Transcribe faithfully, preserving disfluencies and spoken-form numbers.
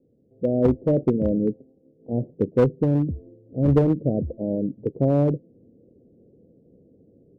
by tapping on it. Ask the question and then tap on the card.